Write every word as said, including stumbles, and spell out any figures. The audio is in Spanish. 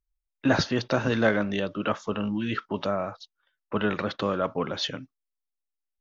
Las fiestas de la candidatura fueron muy disputadas por el resto de la población.